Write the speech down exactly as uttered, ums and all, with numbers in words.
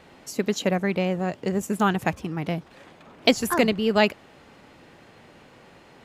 stupid shit every day that this is not affecting my day. It's just oh. going to be like